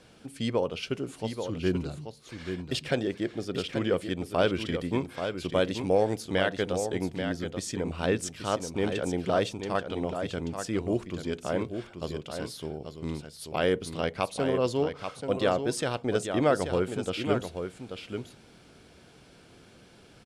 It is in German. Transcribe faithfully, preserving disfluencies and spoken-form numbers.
Fieber oder Schüttelfrost, Fieber oder zu, lindern. Schüttelfrost zu lindern. Ich kann die Ergebnisse der ich Studie auf jeden Fall bestätigen. Fall bestätigen. Sobald ich morgens merke, ich dass morgens irgendwie merke, so ein bisschen im Hals kratzt, nehme ich an dem gleichen Tag dann noch Vitamin C hochdosiert ein. Also das heißt so also das heißt so zwei bis drei Kapseln zwei oder so. Kapseln und ja, oder so. bisher hat mir das, ja, immer, geholfen, hat mir das, das immer geholfen. Das Schlimmste